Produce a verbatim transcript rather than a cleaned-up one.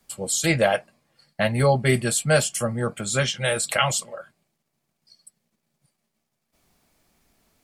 will see that, and you'll be dismissed from your position as counselor.